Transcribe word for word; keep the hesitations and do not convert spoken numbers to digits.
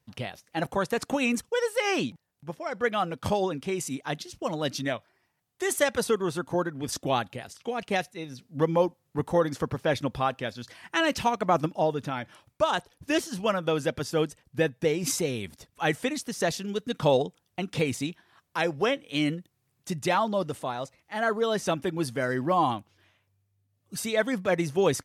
Cast. And of course, that's Queens with a Z. Before I bring on Nicole and Casey, I just want to let you know, this episode was recorded with Squadcast. Squadcast is remote recordings for professional podcasters, and I talk about them all the time. But this is one of those episodes that they saved. I finished the session with Nicole and Casey. I went in to download the files, and I realized something was very wrong. See, everybody's voice